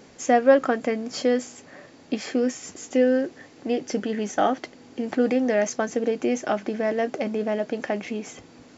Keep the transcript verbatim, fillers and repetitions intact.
Several contentious issues still need to be resolved, including the responsibilities of developed and developing countries.